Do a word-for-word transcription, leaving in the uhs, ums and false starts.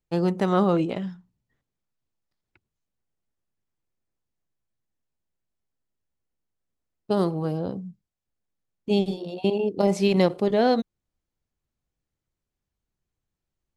Pregunta más obvia. Con huevo. Sí, o si no, puro